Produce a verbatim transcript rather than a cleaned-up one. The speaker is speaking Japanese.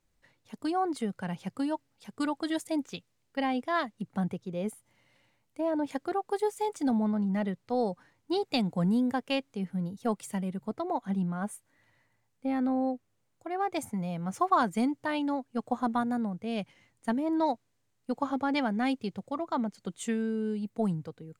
ひゃくよんじゅうからひゃくろくじゅっセンチくらいが一般的です。であのひゃくろくじゅっセンチのものになると にてんごにん掛けっていうふうに表記されることもあります。であのこれはですね、まあ、ソファー全体の横幅なので座面の横幅ではないっていうところが、まあ、ちょっと注意ポイントという